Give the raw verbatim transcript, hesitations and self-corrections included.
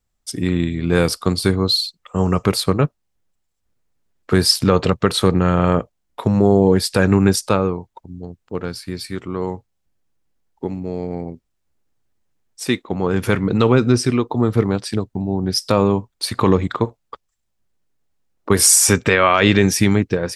Si le das consejos a una persona, pues la otra persona, como está en un estado, como por así decirlo, como, sí, como de enfermedad, no voy a decirlo como enfermedad, sino como un estado psicológico, pues se te va a ir encima y te va a